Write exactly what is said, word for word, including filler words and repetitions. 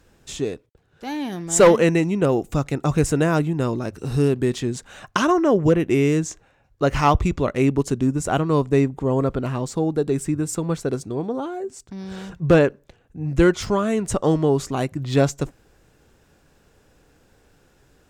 shit. Damn, man. So, and then, you know, fucking, okay, so now, you know, like, hood bitches. I don't know what it is, like, how people are able to do this. I don't know if they've grown up in a household that they see this so much that it's normalized. Mm. But they're trying to almost, like, justify